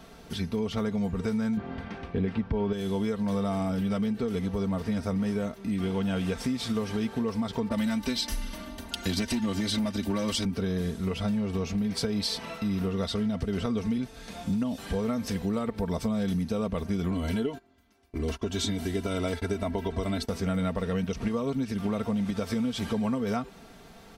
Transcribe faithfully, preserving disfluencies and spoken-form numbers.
Si todo sale como pretenden, el equipo de gobierno del Ayuntamiento, el equipo de Martínez Almeida y Begoña Villacís, los vehículos más contaminantes, es decir, los diésel matriculados entre los años dos mil seis y los gasolina previos al dos mil, no podrán circular por la zona delimitada a partir del uno de enero. Los coches sin etiqueta de la D G T tampoco podrán estacionar en aparcamientos privados ni circular con invitaciones y, como novedad,